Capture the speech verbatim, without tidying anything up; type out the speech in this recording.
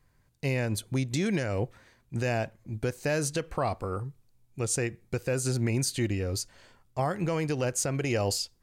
And we do know that Bethesda proper, let's say Bethesda's main studios, aren't going to let somebody else